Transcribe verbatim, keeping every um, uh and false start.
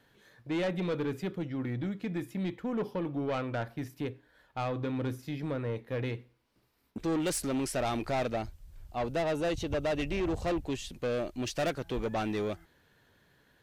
د یادې مدرسې په جوړېدو کې د سیمې ټولو خلکو ونډه اخیستې او د مرستې ژمنه یې کړې. ټول لس زموږ سره همکار ده او دغه ځای چې د دا د ډېرو خلکو په مشترکه توګه باندې وه.